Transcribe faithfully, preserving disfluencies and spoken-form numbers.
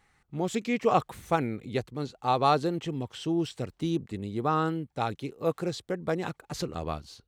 موسیقی چھُ اکھ فن یتھ منٛز آوازن چھِ مخصوٗص ترتیٖب دِنہٕ یِوان تاکہ ٲخرس پٮ۪ٹھ بنہِ اکھ اصل آواز۔